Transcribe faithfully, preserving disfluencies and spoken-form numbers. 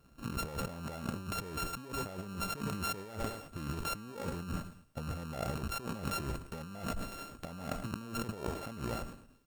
omhandler adoptioner til Danmark. Der er